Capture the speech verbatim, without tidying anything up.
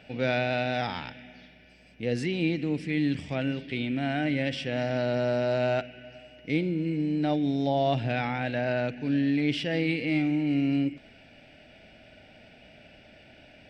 باع يزيد في الخلق ما يشاء إن الله على كل شيء